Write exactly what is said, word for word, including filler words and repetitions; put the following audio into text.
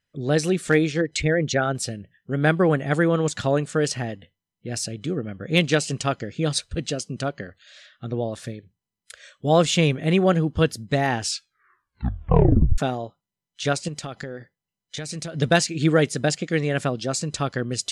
Leslie Frazier, Taron Johnson. Remember when everyone was calling for his head? Yes, I do remember. And Justin Tucker. He also put Justin Tucker on the Wall of Fame. Wall of Shame. Anyone who puts Bass fell. Justin Tucker. Justin, Tu- the best. He writes the best kicker in the N F L. Justin Tucker missed